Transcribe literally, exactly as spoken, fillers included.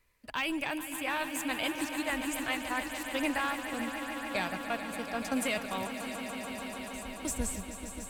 Ein ganzes Jahr, bis man endlich wieder an diesen einen Tag springen darf. Und ja, da freut man sich dann schon sehr drauf. Was ist das?